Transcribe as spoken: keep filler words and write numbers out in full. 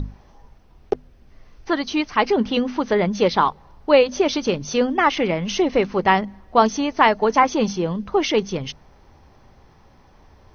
自治区财政厅负责人介绍，为切实减轻纳税人税费负担，广西在国家现行退税减